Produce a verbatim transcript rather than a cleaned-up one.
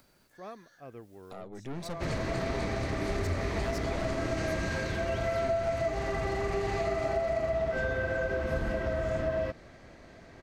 from other worlds. Uh, we're doing something.